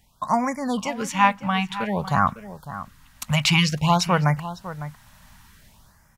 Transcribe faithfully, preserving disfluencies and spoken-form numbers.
The only thing they did was hack my Twitter account. They changed the password, and I